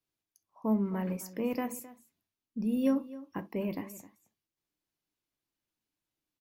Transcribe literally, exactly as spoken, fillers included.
Hom' malesperas, Dio aperas.